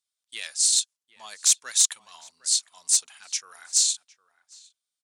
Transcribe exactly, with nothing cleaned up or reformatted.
Yes, my express commands, answered Hatteras.